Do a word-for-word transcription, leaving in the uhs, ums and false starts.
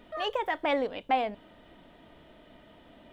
นี่แกจะเป็นหรือไม่เป็น